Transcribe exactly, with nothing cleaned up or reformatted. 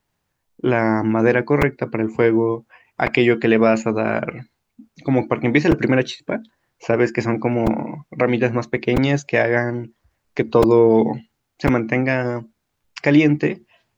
la madera correcta para el fuego, aquello que le vas a dar, como para que empiece la primera chispa, sabes que son como ramitas más pequeñas que hagan que todo se mantenga caliente